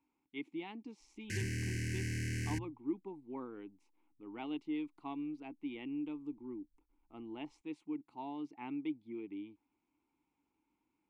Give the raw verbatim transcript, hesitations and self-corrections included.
If the antecedent consists of a group of words, the relative comes at the end of the group, unless this would cause ambiguity.